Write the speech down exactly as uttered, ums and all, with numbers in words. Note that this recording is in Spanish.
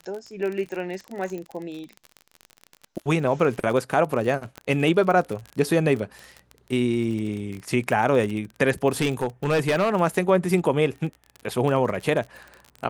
y los litrones como a cinco mil. Uy, no, pero el trago es caro por allá. En Neiva es barato. Yo estoy en Neiva. Y sí, claro, de allí tres por cinco. Uno decía, no, nomás tengo veinticinco mil. Eso es una borrachera.